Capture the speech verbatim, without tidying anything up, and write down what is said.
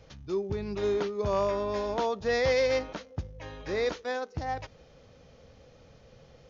The wind blew all day. They felt happy.